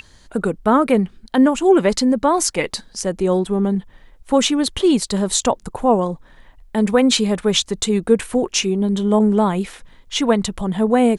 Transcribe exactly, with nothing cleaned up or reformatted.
"A good bargain, and not all of it in the basket," said the old woman, for she was pleased to have stopped the quarrel, and when she had wished the two good fortune and a long life, she went upon her way again.